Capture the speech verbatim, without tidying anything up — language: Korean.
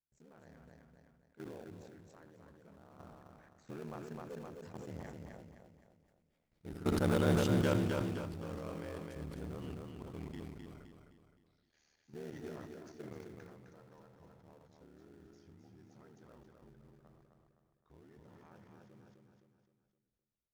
그리고 음식을 싸게 먹거나 술을 마시면 자세해요. 그렇다면 신장 사람의 존재는 모든 게 네, 이게 학생을